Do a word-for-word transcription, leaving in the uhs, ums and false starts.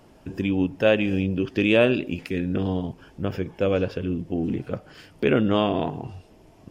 tributario industrial y que no, no afectaba a la salud pública. Pero no,